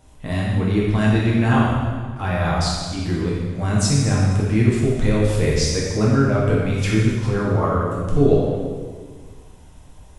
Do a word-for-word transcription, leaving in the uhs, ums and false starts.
"And what do you plan to do now?" I asked eagerly, glancing down at the beautiful pale face that glimmered up at me through the clear water of the pool.